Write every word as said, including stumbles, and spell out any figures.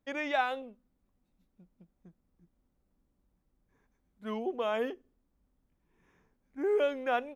หรือยังรู้ไหมเรื่องนั้น